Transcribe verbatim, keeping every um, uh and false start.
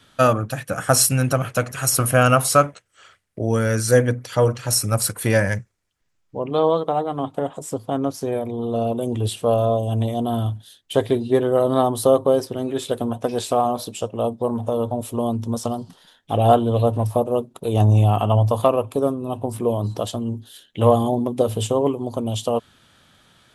اه بتحت... حاسس ان انت محتاج تحسن فيها نفسك، وازاي بتحاول تحسن نفسك فيها يعني؟ والله هو أكتر حاجة أنا محتاج أحسن فيها نفسي هي ال- الإنجليش. فيعني أنا بشكل كبير أنا مستواي كويس في الإنجليش، لكن محتاج أشتغل على نفسي بشكل أكبر. محتاج أكون فلوينت مثلا على الأقل لغاية ما أتخرج، يعني على ما أتخرج كده إن أنا أكون فلوينت، عشان اللي هو أول ما أبدأ في شغل ممكن أشتغل